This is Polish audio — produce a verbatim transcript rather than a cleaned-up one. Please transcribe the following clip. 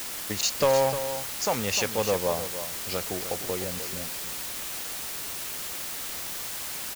To, co mnie się podoba, rzekł obojętnie.